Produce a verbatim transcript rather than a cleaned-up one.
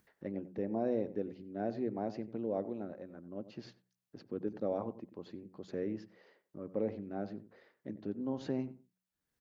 En el tema de, del gimnasio y demás, siempre lo hago en, la, en las noches, después del trabajo, tipo cinco, seis, me voy para el gimnasio. Entonces no sé